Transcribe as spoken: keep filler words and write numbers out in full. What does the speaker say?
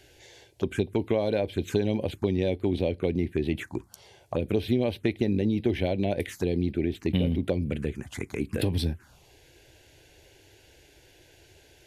To předpokládá přece jenom aspoň nějakou základní fyzičku. Ale prosím vás pěkně, není to žádná extrémní turistika, hmm. tu tam v Brdech nečekejte. Dobře.